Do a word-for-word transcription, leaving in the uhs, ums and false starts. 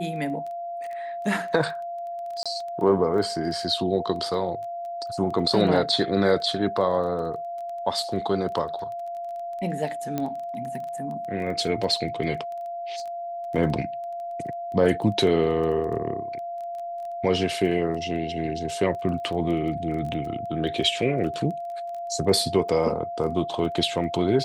Et mais bon. Ouais, bah, ouais, c'est c'est souvent comme ça, hein. C'est souvent comme ça, on est Ouais, attiré on est attiré par, heu, par ce qu'on connaît pas, quoi. exactement, exactement. On est attiré par ce qu'on connaît pas. Mais bon, bah, écoute, heu, moi j'ai fait, heu, j'ai j'ai j'ai fait un peu le tour de de de de mes questions et tout. Je sais pas si toi t'as t'as d'autres questions à me poser?